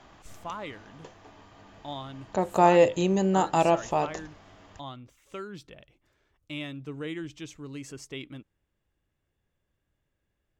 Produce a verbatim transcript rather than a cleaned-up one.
Какая именно Арафат? On Thursday, and the Raiders just released a statement.